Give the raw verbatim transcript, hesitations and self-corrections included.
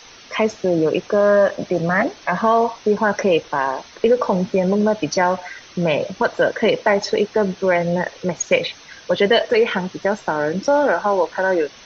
开始有一个 demand， 然后计划可以把一个空间弄得比较美，或者可以带出一个 brand message。我觉得这一行比较少人做，然后我看到有